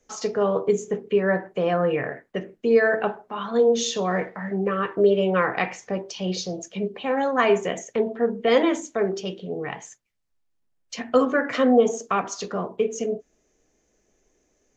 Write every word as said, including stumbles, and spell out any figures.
obstacle is the fear of failure, the fear of falling short or not meeting our expectations can paralyze us and prevent us from taking risks. To overcome this obstacle, it's important